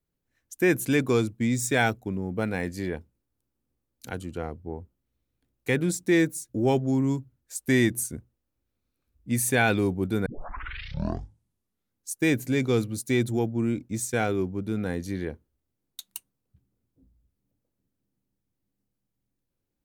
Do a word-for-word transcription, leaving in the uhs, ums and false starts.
Steeti Lagos bụ isi akụ na ụba Naịjirịa. Ajụjụ abụọ. Kedu steeti ghọgburu steeti isi ala obodo Naịjirịa? Steeti Lagos bụ steeti ghọgburu isi ala obodo Naịjirịa.